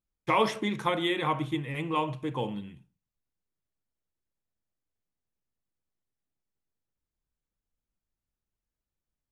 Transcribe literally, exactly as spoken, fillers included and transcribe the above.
Schauspielkarriere habe ich in England begonnen.